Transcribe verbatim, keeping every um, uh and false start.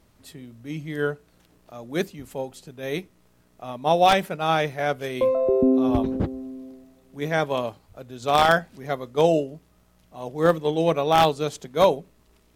to be here uh, with you folks today. Uh, my wife and I have a um, we have a, a desire, we have a goal uh, wherever the Lord allows us to go.